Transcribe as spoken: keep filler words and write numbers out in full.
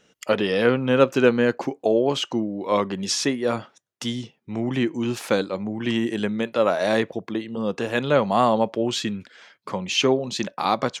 Og det er jo netop det der med at kunne overskue og organisere de mulige udfald og mulige elementer, der er i problemet. Og det handler jo meget om at bruge sin kognition, sin arbejds